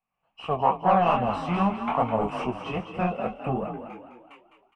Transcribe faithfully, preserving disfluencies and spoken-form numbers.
sobre el qual la nació com a subjecte actua.